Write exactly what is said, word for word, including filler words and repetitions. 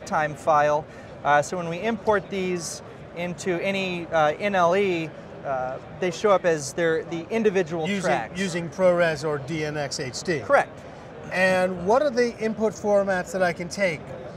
time file. Uh, so when we import these into any uh, N L E, uh, they show up as their the individual using, tracks. Using ProRes or D N X H D. Correct. And what are the input formats that I can take?